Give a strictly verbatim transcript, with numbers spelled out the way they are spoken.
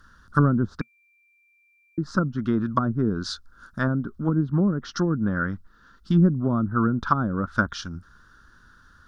Her understanding is subjugated by his, and, what is more extraordinary, he had won her entire affection.